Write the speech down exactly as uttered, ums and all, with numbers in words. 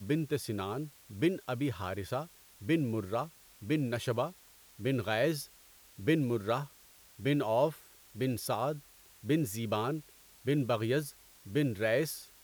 بنتِ سنان بن ابی حارثة بن مرة بن نشبة بن غیظ بن مرة بن عوف بن سعد بن ذیبان بن بغیظ بن ریث